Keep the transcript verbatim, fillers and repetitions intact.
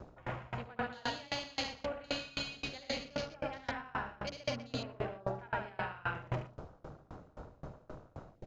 Tipo, aquí hay una corriente, ya le digo que Ana, vete conmigo, pero estaba ya.